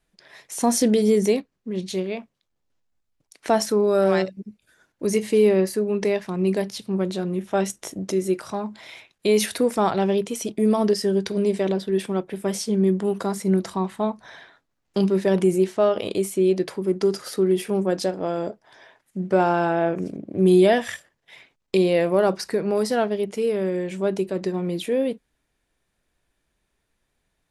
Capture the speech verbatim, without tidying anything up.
sensibilisés, je dirais, face aux, euh, Ouais. aux effets euh, secondaires, enfin négatifs, on va dire néfastes des écrans. Et surtout, enfin, la vérité, c'est humain de se retourner vers la solution la plus facile. Mais bon, quand c'est notre enfant, on peut faire des efforts et essayer de trouver d'autres solutions, on va dire, euh, bah, meilleures. Et euh, voilà, parce que moi aussi, la vérité, euh, je vois des cas devant mes yeux.